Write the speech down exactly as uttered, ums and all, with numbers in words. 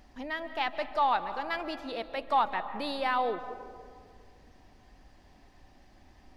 ให้นั่งแก๊ปไปก่อนมันก็นั่ง บี ที เอส ไปก่อนแบบเดียว